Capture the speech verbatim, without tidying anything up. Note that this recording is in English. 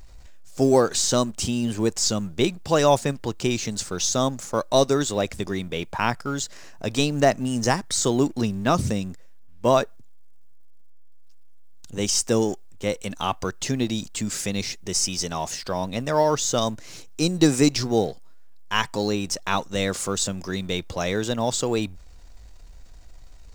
for some teams with some big playoff implications for some. For others, like the Green Bay Packers, a game that means absolutely nothing, but they still get an opportunity to finish the season off strong. And there are some individual accolades out there for some Green Bay players, and also a